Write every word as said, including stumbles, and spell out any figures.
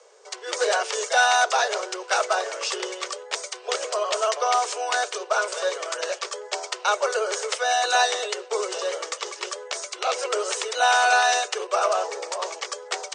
ìwé àfikà báyọ̀ ló ká báyọ̀ ṣe mo ní mọ̀ ọ̀nà kan fún ẹ tó bá ń fẹ̀yàn rẹ̀ abọ́lọ̀ olùfẹ́ láyé ìbò jẹ̀yàn gidi lọ́tún lòsì lára ẹ tó bá wà wò wọ́n.